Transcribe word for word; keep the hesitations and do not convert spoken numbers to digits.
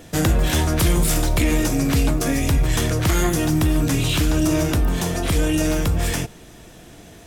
Don't forget me, babe. I remember your love, your love.